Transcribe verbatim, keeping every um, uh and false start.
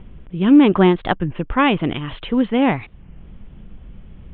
The young man glanced up in surprise and asked who was there.